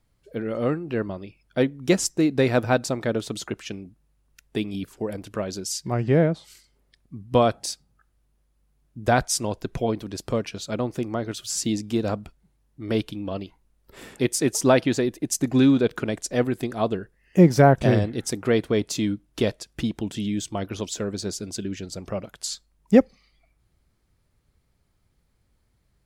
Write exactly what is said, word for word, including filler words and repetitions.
earn their money. I guess they, they have had some kind of subscription thingy for enterprises. I guess. But that's not the point of this purchase. I don't think Microsoft sees GitHub making money. It's it's like you say, it, it's the glue that connects everything other. Exactly. And it's a great way to get people to use Microsoft services and solutions and products. Yep.